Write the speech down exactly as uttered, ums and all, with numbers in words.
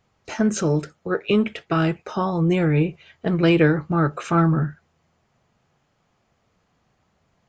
Pencilled were inked by Paul Neary and later Mark Farmer.